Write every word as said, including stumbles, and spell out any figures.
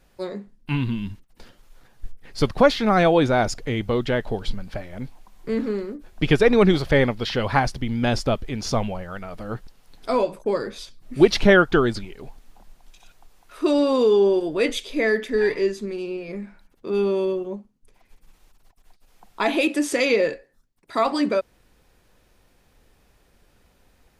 Mm-hmm. So the question I always ask a BoJack Horseman fan, mm-hmm. because anyone who's a fan of the show has to be messed up in some way or another. Oh, of course. Which character is you? Ooh, which character is me? Ooh. I hate to say it. Probably both.